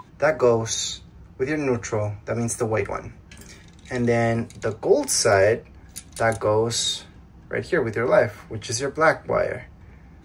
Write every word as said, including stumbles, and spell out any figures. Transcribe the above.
that goes with your neutral. That means the white one. And then the gold side, that goes right here with your life, which is your black wire.